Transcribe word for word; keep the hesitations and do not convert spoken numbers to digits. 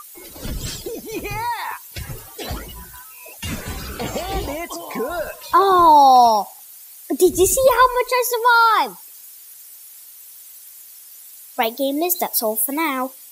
And it's cooked. Oh, did you see how much I survived? Right, gamers, that's all for now.